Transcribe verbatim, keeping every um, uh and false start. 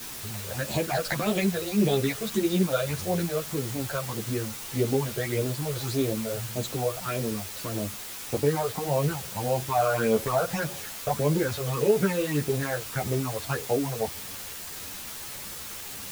Han, han skal bare ringe den ene gang, det er jeg fuldstændig enig med dig. Jeg tror nemlig også på, at vi får en kamp, hvor der bliver, bliver mål i begge ender. Så må vi så se, om uh, han scorer egen eller sådan. Så begge hold scorer også, og over fra uh, iPad, der Brøndby altså noget åbent i den her kamp mellem nummer tre og nummer